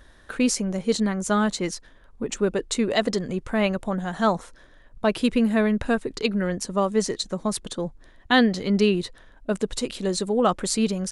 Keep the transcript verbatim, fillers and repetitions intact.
increasing the hidden anxieties which were but too evidently preying upon her health, by keeping her in perfect ignorance of our visit to the hospital, and, indeed, of the particulars of all our proceedings